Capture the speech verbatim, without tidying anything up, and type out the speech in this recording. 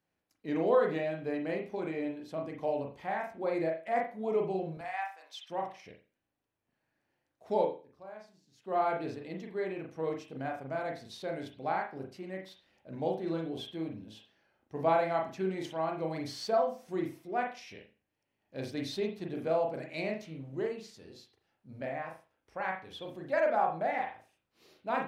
In Oregon, they may put in something called a pathway to equitable math instruction. Quote, the class is described as an integrated approach to mathematics that centers Black, Latinx, and multilingual students, providing opportunities for ongoing self-reflection as they seek to develop an anti-racist math practice. So forget about math. Not